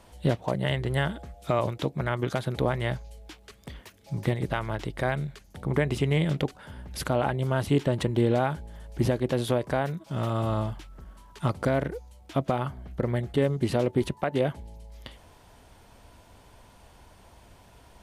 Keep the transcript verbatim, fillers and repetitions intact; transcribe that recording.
Ya pokoknya intinya uh, untuk menampilkan sentuhan ya. Kemudian kita matikan. Kemudian di sini untuk skala animasi dan jendela bisa kita sesuaikan uh, agar apa bermain game bisa lebih cepat ya.